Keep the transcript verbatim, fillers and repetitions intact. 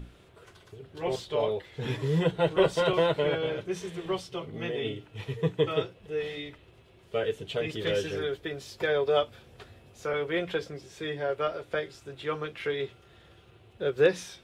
Rostock. Rostock. Uh, this is the Rostock Mini, but the but it's a chunky version. These pieces version. have been scaled up, so it'll be interesting to see how that affects the geometry of this.